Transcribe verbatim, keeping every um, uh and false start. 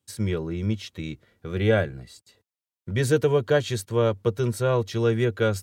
смелые мечты в реальность. Без этого качества потенциал человека